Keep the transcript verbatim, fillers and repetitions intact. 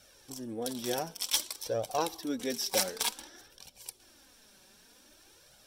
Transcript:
in one jar. So off to a good start.